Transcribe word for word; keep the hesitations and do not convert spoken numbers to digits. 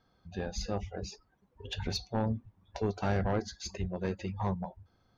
their surface, which respond to thyroid-stimulating hormone.